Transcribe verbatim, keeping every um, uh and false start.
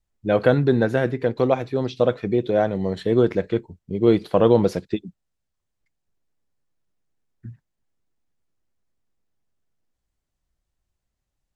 لو كان بالنزاهه دي كان كل واحد فيهم اشترك في بيته، يعني هم مش هيجوا يتلككوا، يجوا يتفرجوا هم ساكتين.